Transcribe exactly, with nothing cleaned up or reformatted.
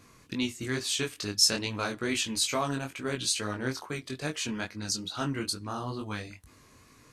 beneath the Earth shifted, sending vibrations strong enough to register on earthquake detection mechanisms hundreds of miles away.